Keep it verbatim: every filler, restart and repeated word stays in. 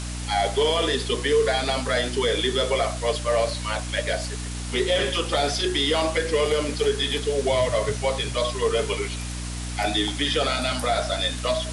Our goal is to build Anambra into a livable and prosperous smart megacity. We aim to transit beyond petroleum into the digital world of the fourth industrial revolution and envision Anambra as an industrial